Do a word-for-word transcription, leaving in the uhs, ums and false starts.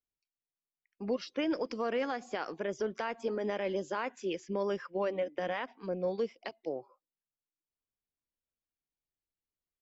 Бурштин утворилася в результаті мінералізації смоли хвойних дерев минулих епох.